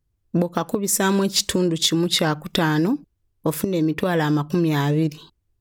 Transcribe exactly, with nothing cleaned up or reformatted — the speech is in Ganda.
ng'okakubisaamu ekitundu kimu kya kutaano ofuna emitwalo amakumi abiri.